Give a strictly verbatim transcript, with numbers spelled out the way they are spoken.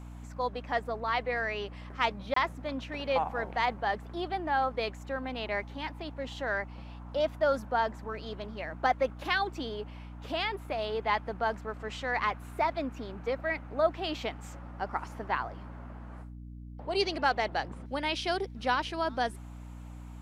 school because the library had just been treated Uh-oh. for bed bugs, even though the exterminator can't say for sure if those bugs were even here. But the county can say that the bugs were for sure at seventeen different locations across the valley. What do you think about bed bugs? When I showed Joshua Buzz